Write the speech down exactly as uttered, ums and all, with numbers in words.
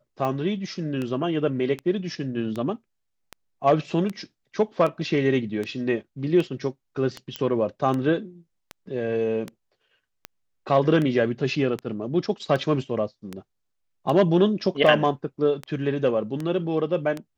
Tanrı'yı düşündüğün zaman ya da melekleri düşündüğün zaman abi sonuç çok farklı şeylere gidiyor. Şimdi biliyorsun çok klasik bir soru var. Tanrı e, kaldıramayacağı bir taşı yaratır mı? Bu çok saçma bir soru aslında. Ama bunun çok daha Yani mantıklı türleri de var. Bunları bu arada ben